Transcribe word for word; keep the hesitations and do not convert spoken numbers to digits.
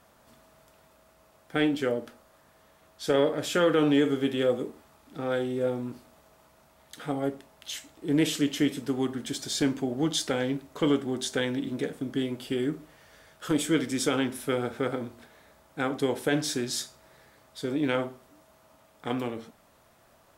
paint job. So I showed on the other video that I um, how I initially treated the wood with just a simple wood stain, coloured wood stain that you can get from B and Q. It's really designed for um, outdoor fences, so that, you know, I'm not a